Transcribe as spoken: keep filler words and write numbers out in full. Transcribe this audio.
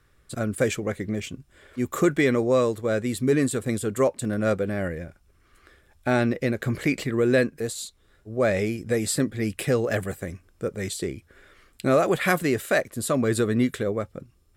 and facial recognition. You could be in a world where these millions of things are dropped in an urban area, and in a completely relentless way, they simply kill everything that they see. Now, that would have the effect in some ways of a nuclear weapon.